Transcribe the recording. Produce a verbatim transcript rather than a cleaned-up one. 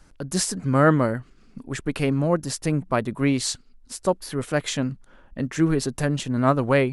A distant murmur, which became more distinct by degrees, stopped his reflection and drew his attention another way.